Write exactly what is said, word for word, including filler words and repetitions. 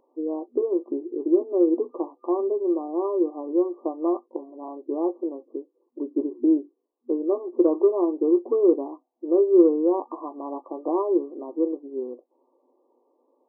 eya pinki eriyo neyiruka kandi enyuma yaayo hariyo omushana omu rangi ya kinekye gugiri haihi. Eine omukira gw'erangi erikwera n'ebyoya aha maraka gaayo nabyo nibyera.